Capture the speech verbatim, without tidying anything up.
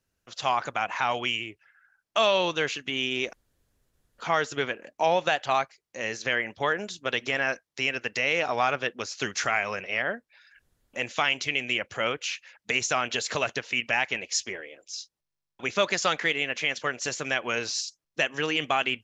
of talk about how we, oh, there should be cars to move it. All of that talk is very important. But again, at the end of the day, a lot of it was through trial and error and fine-tuning the approach based on just collective feedback and experience. We focused on creating a transport system that was that really embodied